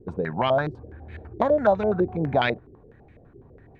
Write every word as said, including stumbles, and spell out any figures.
as they rise, and another that can guide